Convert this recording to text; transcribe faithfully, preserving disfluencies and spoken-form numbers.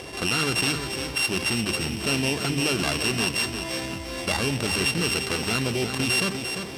Polarity, switching between thermal and low light image. The home position is a programmable preset